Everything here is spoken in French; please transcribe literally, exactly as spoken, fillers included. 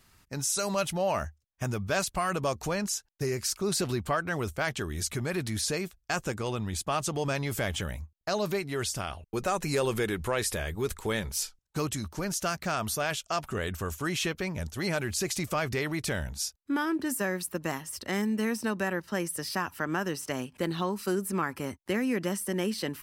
and so much more. And the best part about Quince, they exclusively partner with factories committed to safe, ethical, and responsible manufacturing. Elevate your style without the elevated price tag with Quince. Go to quince.com slash upgrade for free shipping and three sixty-five day returns. Mom deserves the best, and there's no better place to shop for Mother's Day than Whole Foods Market. They're your destination